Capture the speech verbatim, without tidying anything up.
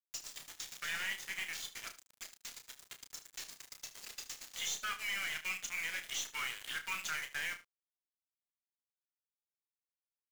고양이 세계뉴스입니다. 기시다 후미오 일본 총리는 이십오일 일본 자위대의